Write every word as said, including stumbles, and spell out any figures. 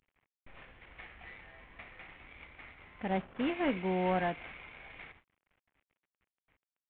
Красивый город.